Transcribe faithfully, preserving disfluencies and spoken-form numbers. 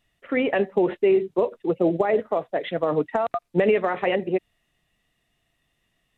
pre- and post-stays booked with a wide cross-section of our hotels. Many of our high-end vehicles